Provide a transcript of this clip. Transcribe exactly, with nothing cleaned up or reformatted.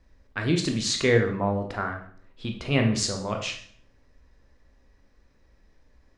I used to be scared of him all the time. He'd tan me so much.